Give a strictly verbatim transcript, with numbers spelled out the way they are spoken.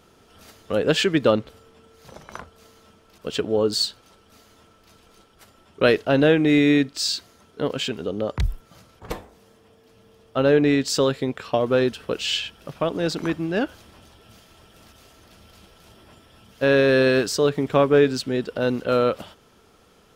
Right, this should be done. Which it was. Right, I now need... No, I shouldn't have done that. I now need silicon carbide, which apparently isn't made in there. Uh, silicon carbide is made in our